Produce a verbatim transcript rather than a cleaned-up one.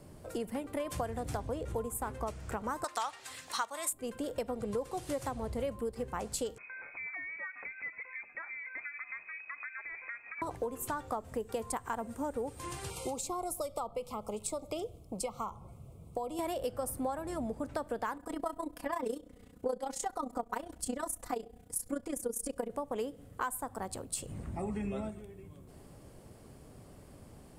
Event रे परिणत होई ओडिशा कप क्रमागत भावरे स्थिति एवं लोकप्रियता मध्य वृद्धि पाई। ओडिशा कप क्रिकेट आरंभ उत्साह सहित अपेक्षा करिसेंती जहा पड़िया एक स्मरणीय मुहूर्त प्रदान करिबो एवं खेलाड़ी और दर्शकों पई चिरस्थायी स्मृति सृष्टि करिबो बोली आशा करा जाउछि।